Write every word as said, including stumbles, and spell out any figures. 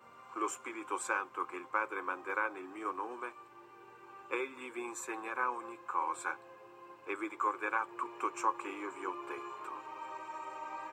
lo Spirito Santo che il Padre manderà nel mio nome, egli vi insegnerà ogni cosa e vi ricorderà tutto ciò che io vi ho detto.